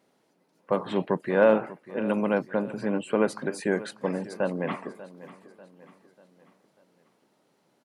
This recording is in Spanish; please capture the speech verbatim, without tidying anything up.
Bajo su propiedad, el número de plantas inusuales creció exponencialmente.